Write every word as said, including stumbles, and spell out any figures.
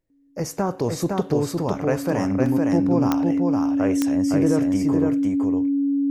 è stato è sottoposto, sottoposto al referendum, referendum popolare, popolare ai sensi, ai dell'articolo, sensi dell'articolo